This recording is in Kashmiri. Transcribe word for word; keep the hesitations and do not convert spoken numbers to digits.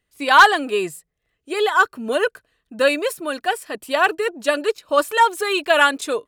سیال انگیز ییٚلہ اکھ ملک دویمِس ملکس ہتھیار دِتھ جنگٕچ حوصلہٕ افضٲیی کران چھُ۔